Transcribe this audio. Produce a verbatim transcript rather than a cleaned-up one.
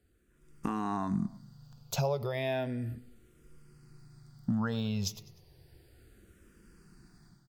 Um, Telegram raised